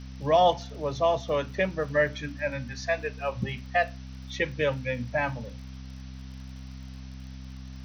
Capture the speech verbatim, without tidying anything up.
Roltz was also a timber merchant and a descendant of the Pett shipbuilding family.